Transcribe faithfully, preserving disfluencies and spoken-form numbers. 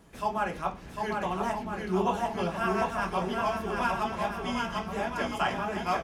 เข้ามาเลยครับคือตอนแรกรู้ว่าข้อเบอร์ห้าห้าครับมีความสุขมากครับแฮปปี้ยิ้มแย้มแจ่มใสมากเลยครับ